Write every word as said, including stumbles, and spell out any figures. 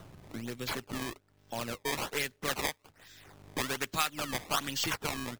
University on the O S A project in the Department of Farming System